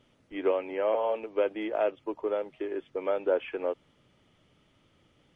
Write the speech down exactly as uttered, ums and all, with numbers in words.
ایرانیان، ولی عرض بکنم که اسم من در شناسایی